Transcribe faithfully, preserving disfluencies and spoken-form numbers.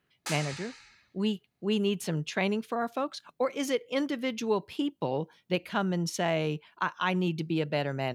manager, we we need some training for our folks? Or is it individual people that come and say, I, I need to be a better manager?